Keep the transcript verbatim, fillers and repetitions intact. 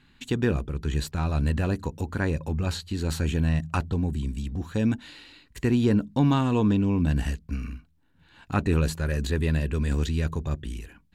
Ještě byla, protože stála nedaleko okraje oblasti zasažené atomovým výbuchem, který jen o málo minul Manhattan. A tyhle staré dřevěné domy hoří jako papír.